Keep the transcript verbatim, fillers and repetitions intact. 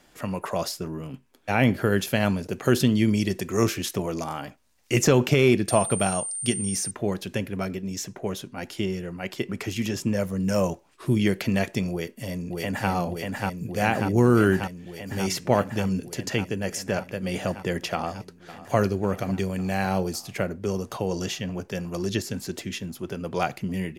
from across the room. I encourage families, the person you meet at the grocery store line, it's okay to talk about getting these supports or thinking about getting these supports with my kid or my kid, because you just never know who you're connecting with and, and how and how and that and word and and may spark them to take the next step that may help their child. Part of the work I'm doing now is to try to build a coalition within religious institutions within the Black community